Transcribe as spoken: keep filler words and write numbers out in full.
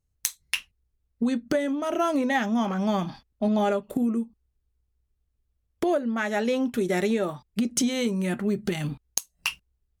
Wi pem ma rangine angom angom ongolo kulu. Pol mac aling twic aryo gitye i nget wi pem.